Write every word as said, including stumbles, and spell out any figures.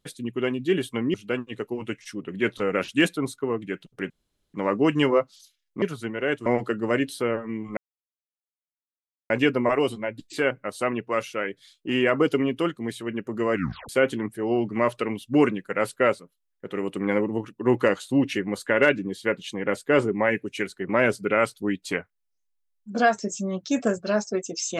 никуда не делись, но мир в ожидании какого-то чуда. Где-то рождественского, где-то предновогоднего. Мир замирает, но, как говорится, на Деда Мороза надейся, а сам не плашай. И об этом не только мы сегодня поговорим. Писателем, филологом, автором сборника рассказов, который вот у меня в руках «Случай в маскараде. Несвяточные рассказы» Майи Кучерской. Майя, здравствуйте. Здравствуйте, Никита. Здравствуйте все.